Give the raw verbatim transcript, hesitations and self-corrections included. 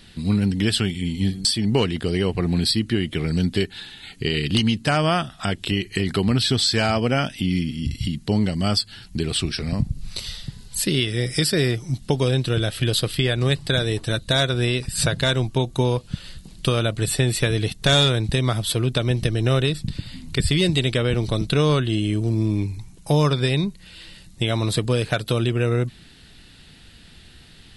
Un ingreso simbólico, digamos, para el municipio y que realmente eh, limitaba a que el comercio se abra y, y, y ponga más de lo suyo, ¿no? Sí, ese es un poco dentro de la filosofía nuestra de tratar de sacar un poco toda la presencia del Estado en temas absolutamente menores, que si bien tiene que haber un control y un orden, digamos, no se puede dejar todo libre